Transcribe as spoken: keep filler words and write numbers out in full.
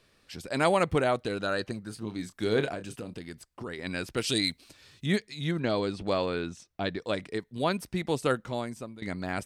And I want to put out there that I think this movie's good. I just don't think it's great. And especially, you you know as well as I do, like, if once people start calling something a masterpiece,